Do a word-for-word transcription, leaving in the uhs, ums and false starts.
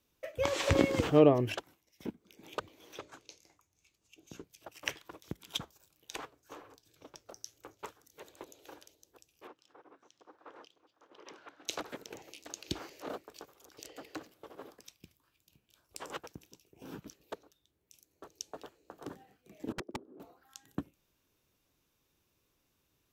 Hold on.